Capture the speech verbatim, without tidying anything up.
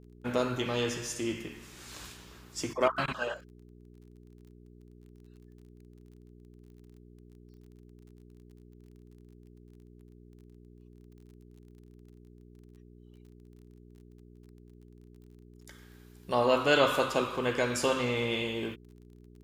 cantanti mai esistiti. Sicuramente no, davvero ha fatto alcune canzoni